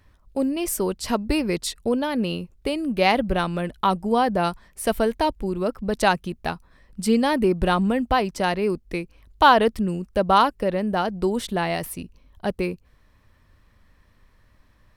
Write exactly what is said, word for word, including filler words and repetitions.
ਉੱਨੀ ਸੌ ਛੱਬੀ ਵਿੱਚ ਉਨ੍ਹਾਂ ਨੇ ਤਿੰਨ ਗ਼ੈਰ ਬ੍ਰਾਹਮਣ ਆਗੂਆਂ ਦਾ ਸਫ਼ਲਤਾਪੂਰਵਕ ਬਚਾਅ ਕੀਤਾ, ਜਿਨ੍ਹਾਂ ਨੇ ਬ੍ਰਾਹਮਣ ਭਾਈਚਾਰੇ ਉੱਤੇ ਭਾਰਤ ਨੂੰ ਤਬਾਹ ਕਰਨ ਦਾ ਦੋਸ਼ ਲਾਇਆ ਸੀ ਅਤੇ